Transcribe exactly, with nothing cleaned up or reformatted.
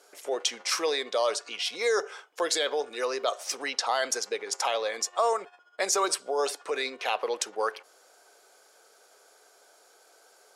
forty-two trillion dollars each year, for example, nearly about three times as big as Thailand's own, and so it's worth putting capital to work